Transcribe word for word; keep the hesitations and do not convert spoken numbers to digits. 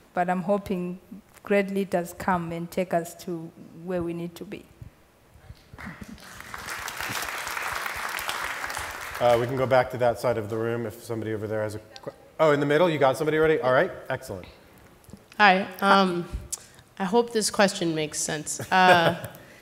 But I'm hoping great leaders come and take us to where we need to be. Uh, we can go back to that side of the room if somebody over there has a question. Oh, in the middle? You got somebody already? All right, excellent. Hi. Um, I hope this question makes sense. Uh,